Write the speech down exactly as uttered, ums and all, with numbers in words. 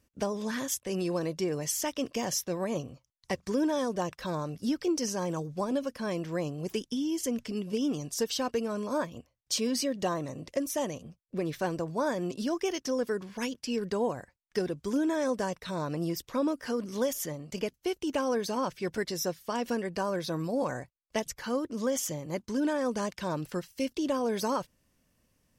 The last thing you want to do is second-guess the ring. At Blue Nile dot com, you can design a one-of-a-kind ring with the ease and convenience of shopping online. Choose your diamond and setting. When you find the one, you'll get it delivered right to your door. Go to Blue Nile dot com and use promo code LISTEN to get fifty dollars off your purchase of five hundred dollars or more. That's code LISTEN at Blue Nile dot com for fifty dollars off.